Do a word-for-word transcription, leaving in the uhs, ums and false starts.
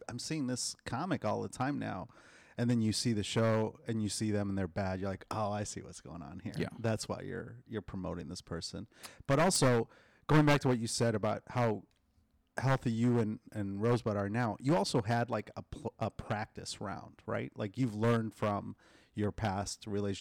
I'm seeing this comic all the time now. And then you see the show and you see them and they're bad. You're like, oh, I see what's going on here. Yeah. That's why you're you're promoting this person. But also, going back to what you said about how healthy you and, and Rosebud are now, you also had like a, pl- a practice round, right? Like you've learned from your past relationship